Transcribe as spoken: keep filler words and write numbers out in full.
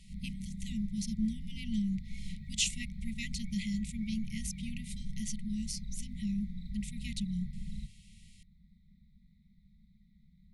if the thumb was abnormally long, which fact prevented the hand from being as beautiful as it was, somehow, unforgettable.